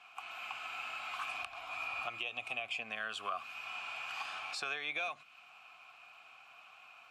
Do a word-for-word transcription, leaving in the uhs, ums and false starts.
I'm getting a connection there as well. So there you go.